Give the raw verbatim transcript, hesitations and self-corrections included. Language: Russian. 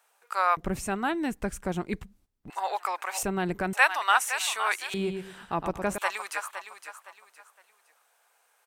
профессиональный, так скажем, и околопрофессиональный контент у нас еще и подкаст о людях.